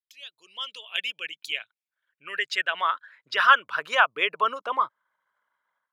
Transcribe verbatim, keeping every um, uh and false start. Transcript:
ᱨᱮᱭᱟᱜ ᱜᱩᱱᱢᱟᱱ ᱫᱚ ᱟᱹᱰᱤ ᱵᱟᱹᱲᱤᱡ ᱜᱮᱭᱟ᱾ ᱱᱚᱰᱮ ᱪᱮᱫ ᱟᱢᱟᱜ ᱡᱟᱦᱟᱱ ᱵᱷᱟᱜᱮᱭᱟᱜ ᱵᱮᱰ ᱵᱟᱹᱱᱩᱜ ᱛᱟᱢᱟ?